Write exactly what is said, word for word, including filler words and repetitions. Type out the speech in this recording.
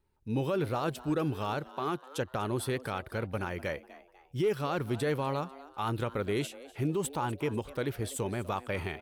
مغل راج پورم غار پانچ چٹانوں سے کاٹ کر بنائے گئے۔ یہ غار وجئے واڑہ، آندھرا پردیش، ہندوستان کے مختلف حصوں میں واقع ہیں۔